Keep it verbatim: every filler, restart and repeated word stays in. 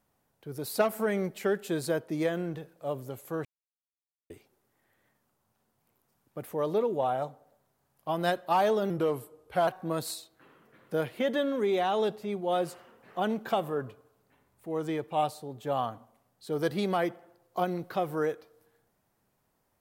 to the suffering churches at the end of the first century. But for a little while, on that island of Patmos, the hidden reality was uncovered for the Apostle John, so that he might uncover it